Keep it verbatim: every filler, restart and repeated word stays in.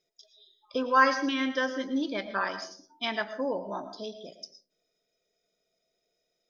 A wise man doesn't need advice, and a fool won't take it.